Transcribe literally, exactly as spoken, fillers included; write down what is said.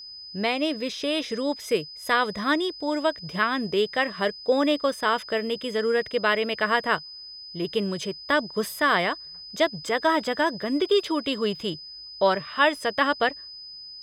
मैंने विशेष रूप से सावधानीपूर्वक ध्यान देकर हर कोने को साफ करने की जरूरत के बारे में कहा था, लेकिन मुझे तब गुस्सा आया जब जगह जगह गंदगी छूटी हुई थी और हर सतह पर